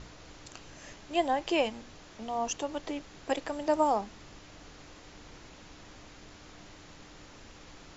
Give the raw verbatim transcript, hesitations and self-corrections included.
Не, ну окей, но что бы ты порекомендовала?